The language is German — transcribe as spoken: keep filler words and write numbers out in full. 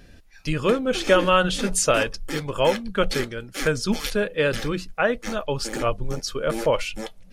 Die römisch-germanische Zeit im Raum Göttingen versuchte er durch eigene Ausgrabungen zu erforschen.